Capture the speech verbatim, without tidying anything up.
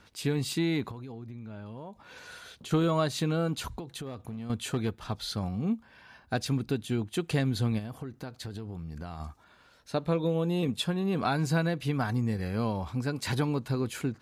지현 씨, 거기 어딘가요? 조영아 씨는 첫 곡 좋았군요. 추억의 팝송. 아침부터 쭉쭉 갬성에 홀딱 젖어봅니다. 사팔공오 님, 천희님, 안산에 비 많이 내려요. 항상 자전거 타고 출,